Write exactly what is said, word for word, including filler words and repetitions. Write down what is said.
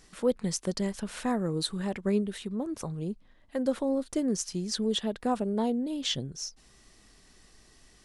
witnessed the death of pharaohs who had reigned a few months only, and the fall of dynasties which had governed nine nations.